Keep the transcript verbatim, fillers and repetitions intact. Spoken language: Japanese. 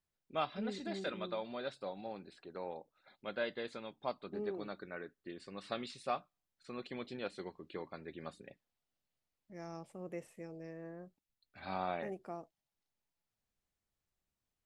まあ話し出したらまた思い出すとは思うんですけど、まあ大体そのパッと出てこなくなるっていうその寂しさ、その気持ちにはすごく共感できますね。いやー、そうですよね。はい。何か